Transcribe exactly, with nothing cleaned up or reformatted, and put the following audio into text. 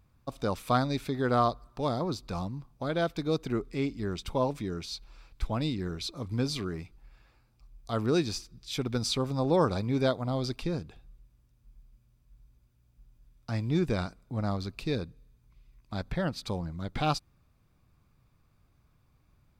they'll finally figure it out. Boy, I was dumb. Why'd I have to go through eight years, twelve years, twenty years of misery? I really just should have been serving the Lord. I knew that when I was a kid. I knew that when I was a kid. My parents told me. My pastor.